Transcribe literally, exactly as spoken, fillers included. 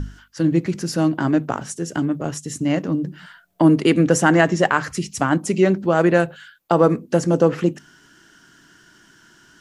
sondern wirklich zu sagen, einmal passt es, einmal passt es nicht. Und, und eben, da sind ja auch diese achtzig zwanzig irgendwo auch wieder, aber dass man da vielleicht